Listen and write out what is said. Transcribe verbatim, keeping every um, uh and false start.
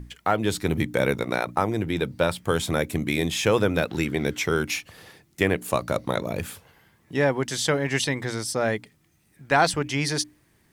I'm just going to be better than that. I'm going to be the best person I can be and show them that leaving the church didn't fuck up my life. Yeah, which is so interesting because it's like that's what Jesus